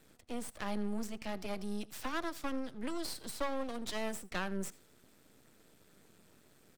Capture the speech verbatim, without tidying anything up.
ist ein Musiker, der die Pfade von Blues, Soul und Jazz ganz